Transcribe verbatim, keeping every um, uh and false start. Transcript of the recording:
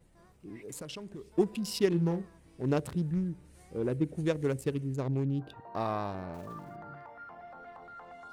Sachant que officiellement, on attribue euh, la découverte de la série des harmoniques à